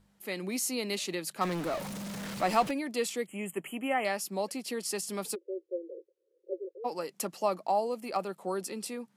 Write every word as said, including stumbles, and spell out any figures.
Often we see initiatives come and go. By helping your district use the P B I S multi-tiered system of support framework as an outlet to plug all of the other cords into,